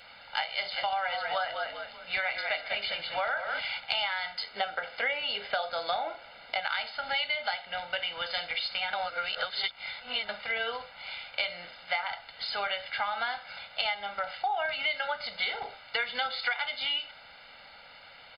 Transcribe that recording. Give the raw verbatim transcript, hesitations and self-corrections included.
uh, as far as what your expectations were. And number three, you felt alone and isolated, like nobody was understanding or you know, through in that sort of trauma. And number four, you didn't know what to do. There's no strategy.